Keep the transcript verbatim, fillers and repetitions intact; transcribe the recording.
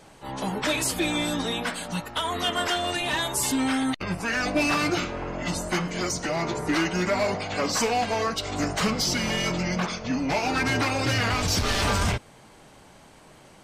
Always feeling like I'll never know the answer. Everyone you think has got it figured out, has a heart they're concealing. You already know the answer.